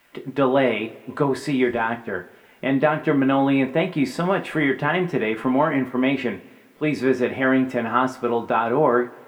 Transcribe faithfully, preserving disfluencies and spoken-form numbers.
delay, go see your doctor. And Doctor Manolian, thank you so much for your time today. For more information, please visit harrington hospital dot org.